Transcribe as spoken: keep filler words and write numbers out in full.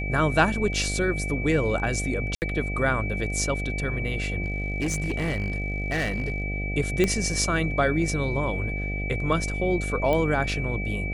Now that which serves the will as the objective ground of its self-determination is the end, and, if this is assigned by reason alone, it must hold for all rational beings.